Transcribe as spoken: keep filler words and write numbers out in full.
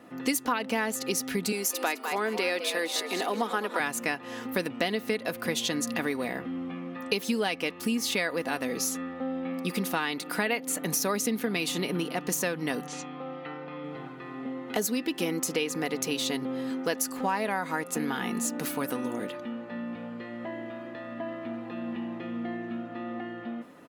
This podcast is produced by Coram Deo Church in Omaha, Nebraska, for the benefit of Christians everywhere. If you like it, please share it with others. You can find credits and source information in the episode notes. As we begin today's meditation, let's quiet our hearts and minds before the Lord.